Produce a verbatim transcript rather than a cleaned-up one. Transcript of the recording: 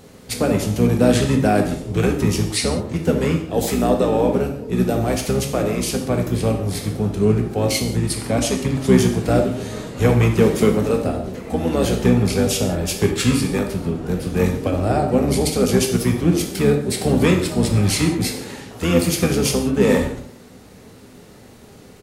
Transparência, então ele dá agilidade durante a execução e também ao final da obra ele dá mais transparência para que os órgãos de controle possam verificar se aquilo que foi executado realmente é o que foi contratado. Como nós já temos essa expertise dentro do, dentro do D R do Paraná, agora nós vamos trazer as prefeituras, porque os convênios com os municípios têm a fiscalização do D R.